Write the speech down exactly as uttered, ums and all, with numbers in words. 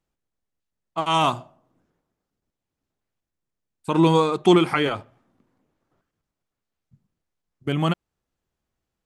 اه، صار له طول الحياة. بالمناسبة